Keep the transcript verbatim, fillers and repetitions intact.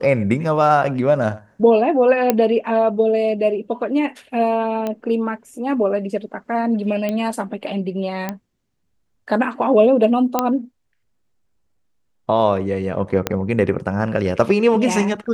ending apa gimana? Boleh, boleh dari uh, boleh dari pokoknya uh, klimaksnya boleh diceritakan gimana nya sampai ke endingnya. Karena aku awalnya udah nonton. Oh iya iya, oke oke, mungkin dari pertengahan kali ya. Tapi ini mungkin Ya, seingatku